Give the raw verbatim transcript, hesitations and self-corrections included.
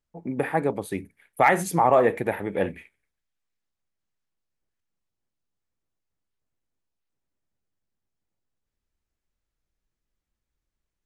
بحاجه بسيطه. فعايز اسمع رايك كده يا حبيب قلبي.